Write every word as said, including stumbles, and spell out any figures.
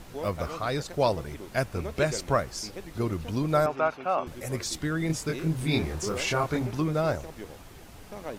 of the highest quality at the best price. Go to Blue Nile dot com and experience the convenience of shopping Blue Nile.